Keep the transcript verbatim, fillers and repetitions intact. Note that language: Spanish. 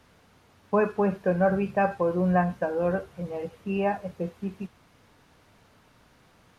Fue puesto en órbita por un lanzador energía específico.